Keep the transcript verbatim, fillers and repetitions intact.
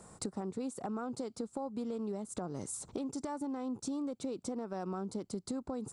Two countries amounted to four billion U S dollars. In two thousand nineteen, the trade turnover amounted to two point